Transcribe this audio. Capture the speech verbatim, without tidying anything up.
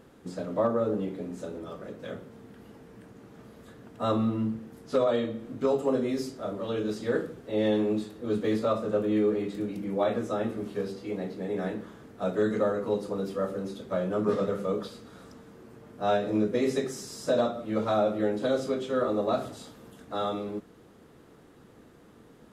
Santa Barbara, then you can send them out right there. Um, so I built one of these um, earlier this year, and it was based off the W A two E B Y design from Q S T in nineteen ninety-nine. A very good article. It's one that's referenced by a number of other folks. Uh, in the basic setup, you have your antenna switcher on the left. Um,